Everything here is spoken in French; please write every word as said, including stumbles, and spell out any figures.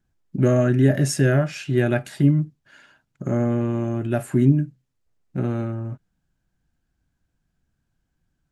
Bah, il y a S C H, il y a la crime, euh, la fouine. euh,